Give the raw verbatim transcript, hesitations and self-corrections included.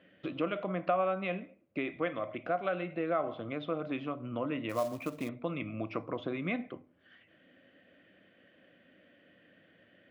Yo le comentaba a Daniel que, bueno, aplicar la ley de Gauss en esos ejercicios no le lleva mucho tiempo ni mucho procedimiento.